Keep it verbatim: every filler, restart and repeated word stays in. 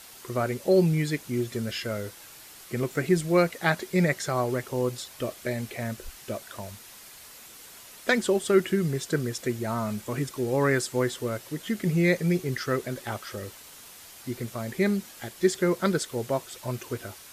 providing all music used in the show. You can look for his work at in exile records dot bandcamp dot com. Thanks also to Mister Mister Yarn for his glorious voice work, which you can hear in the intro and outro. You can find him at disco underscore box on Twitter.